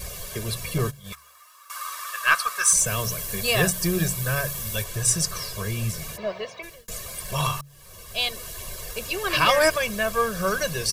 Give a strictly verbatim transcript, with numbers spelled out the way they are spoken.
It was pure evil. And that's what this sounds like. This, yeah. this dude is not, like, this is crazy. No, this dude is... Fuck. And if you want to How hear... have I never heard of this